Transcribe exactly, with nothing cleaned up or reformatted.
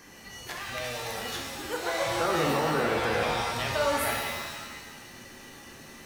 That was a moment right there.